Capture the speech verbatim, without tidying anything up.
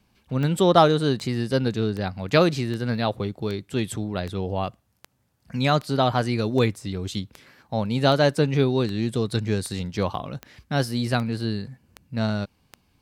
我能做到就是，其实真的就是这样。我交易其实真的要回归最初来说的话，你要知道它是一个位置游戏哦，你只要在正确的位置去做正确的事情就好了。那实际上就是那